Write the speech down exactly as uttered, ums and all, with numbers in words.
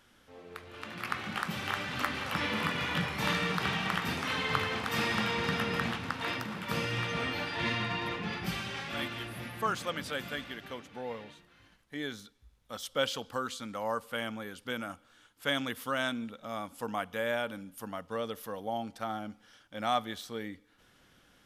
Thank you. First, let me say thank you to Coach Broyles. He is a special person to our family, has been a family friend uh, for my dad and for my brother for a long time, and obviously